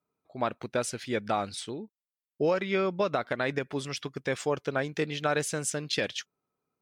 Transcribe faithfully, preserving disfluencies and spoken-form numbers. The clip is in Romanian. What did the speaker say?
cum ar putea să fie dansul, ori, bă, dacă n-ai depus nu știu cât efort înainte, nici n-are sens să încerci.